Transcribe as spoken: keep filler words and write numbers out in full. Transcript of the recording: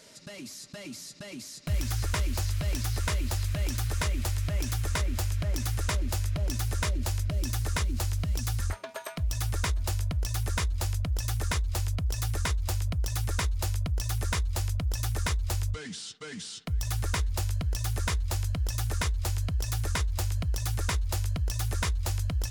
Space, space, space, space, space, space, space, space, space, space, space, space, space, space, space, space, space. Space.